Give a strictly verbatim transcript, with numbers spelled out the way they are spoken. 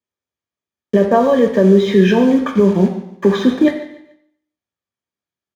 La parole est à Monsieur Jean-Luc Laurent, pour soutenir